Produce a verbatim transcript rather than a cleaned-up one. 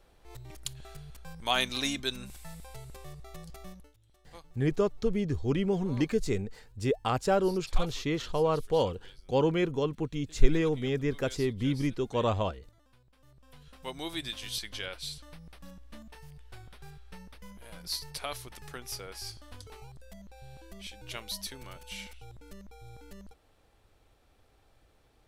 Mein Leben. নৃতত্ত্ববিদ Harimohan লিখেছেন যে, আচার অনুষ্ঠান শেষ হওয়ার পর করমের গল্পটি ছেলে ও মেয়েদের কাছে বিবৃত করা হয়। What movie did you suggest? Yeah, it's tough with the princess. She jumps too much.